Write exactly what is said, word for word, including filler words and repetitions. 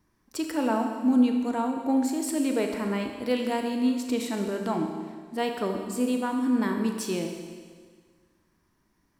थिखालाव, मणिपुराव गंसे सोलिबाय थानाय रेलगारिनि स्टेशनबो दं, जायखौ जिरिबाम होनना मिथियो।